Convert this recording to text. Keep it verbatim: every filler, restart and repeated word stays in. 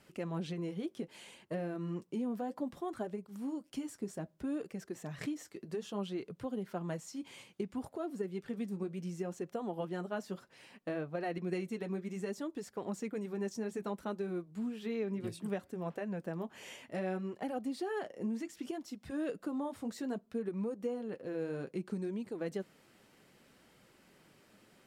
en générique euh, et on va comprendre avec vous qu'est-ce que ça peut, qu'est-ce que ça risque de changer pour les pharmacies et pourquoi vous aviez prévu de vous mobiliser en septembre. On reviendra sur euh, voilà, les modalités de la mobilisation puisqu'on sait qu'au niveau national c'est en train de bouger au niveau gouvernemental notamment. Euh, alors déjà, nous expliquer un petit peu comment fonctionne un peu le modèle euh, économique, on va dire,